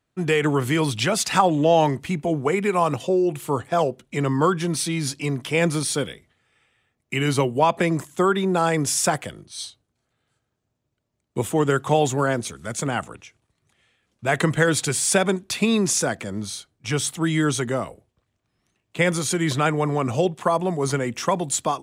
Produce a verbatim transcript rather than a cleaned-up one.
Data reveals just how long people waited on hold for help in emergencies in Kansas City. It is a whopping thirty-nine seconds before their calls were answered. That's an average. That compares to seventeen seconds just three years ago. Kansas City's nine one one hold problem was in a troubled spot